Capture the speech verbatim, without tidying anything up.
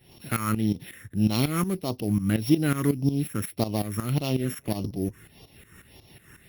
Nám tato mezinárodní sestava zahraje skladbu